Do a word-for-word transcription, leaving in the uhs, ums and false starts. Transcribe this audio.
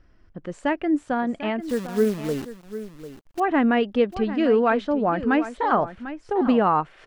But the second son the second answered, son rudely, answered rudely, "What I might give what to I you I shall want myself, myself, so be off."